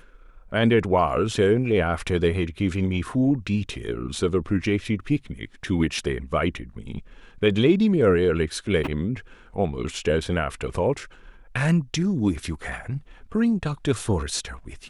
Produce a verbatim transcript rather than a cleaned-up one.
And it was only after they had given me full details of a projected picnic to which they invited me that Lady Muriel exclaimed, almost as an afterthought, "And do, if you can, bring Doctor Forrester with